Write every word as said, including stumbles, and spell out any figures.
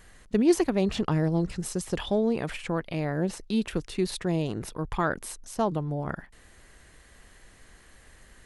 The music of ancient Ireland consisted wholly of short airs, each with two strains or parts, seldom more.